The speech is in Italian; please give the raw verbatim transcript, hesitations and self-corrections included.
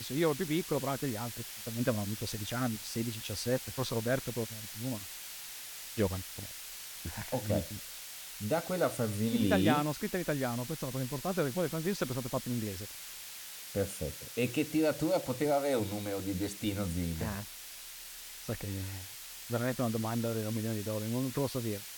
Io ero più piccolo, però anche gli altri ovviamente avevano avuto sedici anni, sedici, diciassette, forse Roberto proprio più, ma giovane. Ok. Da quella fanzine in italiano, scritta in italiano, questa è una cosa importante perché poi le fanzine sono sempre state fatte in inglese. Perfetto. E che tiratura poteva avere un numero di Destino Zig? Eh, sa che è veramente una domanda da un milione di dollari, non te lo so dire.